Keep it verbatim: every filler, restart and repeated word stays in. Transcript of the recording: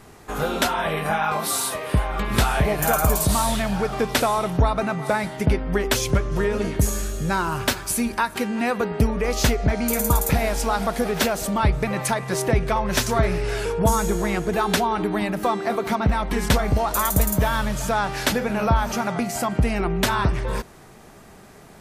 The lighthouse. Woke up this morning with the thought of robbing a bank to get rich, but really, nah. See, I could never do that shit. Maybe in my past life I could've just might been the type to stay gone astray, wandering, but I'm wondering if I'm ever coming out this way. Boy, I've been dying inside, living a lie, trying to be something I'm not.